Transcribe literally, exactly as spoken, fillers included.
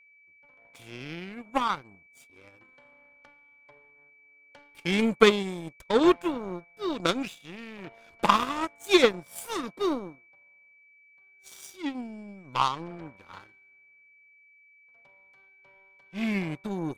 值万钱。廷妃投注不能时，拔剑四顾心茫然。欲渡